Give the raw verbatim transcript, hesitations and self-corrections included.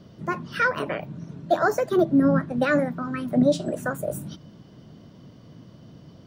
But however, they also can ignore the value of online information resources